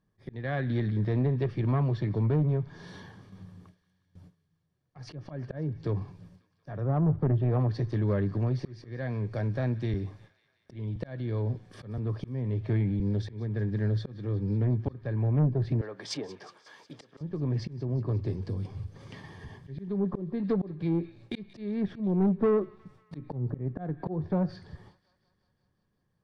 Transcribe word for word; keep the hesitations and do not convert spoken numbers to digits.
general y el intendente firmamos el convenio. Hacía falta esto. Tardamos, pero llegamos a este lugar. Y como dice ese gran cantante trinitario Fernando Jiménez, que hoy no se encuentra entre nosotros, no importa el momento, sino lo que siento. Y te prometo que me siento muy contento hoy. Me siento muy contento porque este es un momento de concretar cosas